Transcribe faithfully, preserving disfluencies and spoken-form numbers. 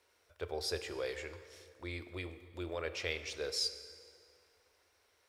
situation. We, we, we want to change this.